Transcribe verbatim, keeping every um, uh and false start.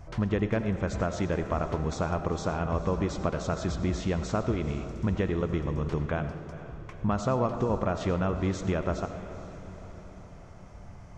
menjadikan investasi dari para pengusaha perusahaan otobis pada sasis bis yang satu ini menjadi lebih menguntungkan. Masa waktu operasional bis di atas